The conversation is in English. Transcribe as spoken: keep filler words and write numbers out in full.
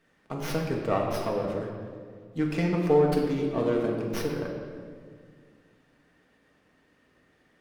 On second thoughts, however, you can't afford to be other than considerate.